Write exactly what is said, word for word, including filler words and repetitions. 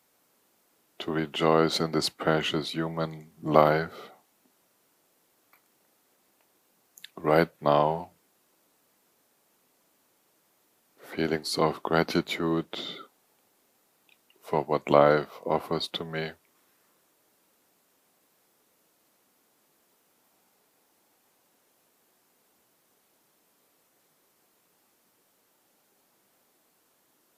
to rejoice in this precious human life right now, feelings of gratitude for what life offers to me.